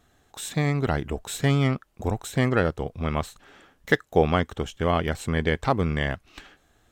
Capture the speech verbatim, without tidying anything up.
ろくせんえんぐらい、ろくせんえん、ご、ろくせんえんぐらいだと思います。結構マイクとしては安めで、多分ね、